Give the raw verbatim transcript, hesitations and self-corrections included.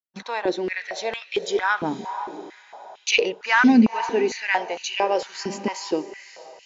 era su un grattacielo e girava. Cioè il piano di questo ristorante girava su se stesso.